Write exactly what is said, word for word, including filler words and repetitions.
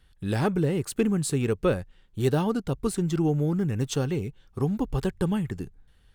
லேப்ல எக்ஸ்பிரிமெண்ட் செய்யறப்ப ஏதாவது தப்பு செஞ்சுருவோமோன்னு நனைச்சாலே ரொம்ப பதட்டமாயிடுது.